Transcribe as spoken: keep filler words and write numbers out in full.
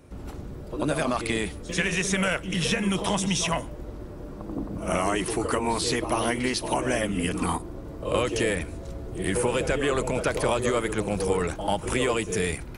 On avait remarqué. C'est les essaimeurs, ils gênent nos transmissions. Alors il faut commencer par régler ce problème, lieutenant. Ok. Il faut rétablir le contact radio avec le contrôle, en priorité.